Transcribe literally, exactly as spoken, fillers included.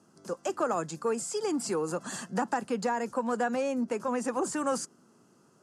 ecologico e silenzioso da parcheggiare comodamente come se fosse uno